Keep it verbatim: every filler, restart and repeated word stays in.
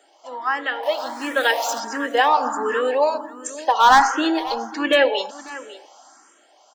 Uɣaleɣ d agellid ɣef tegduda n bururu s teɣrasin n tulawin.